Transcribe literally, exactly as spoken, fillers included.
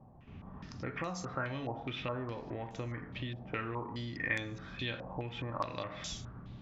The class assignment was to study about Walter Makepeace, Gerard E. and Syed Hossein Atlas.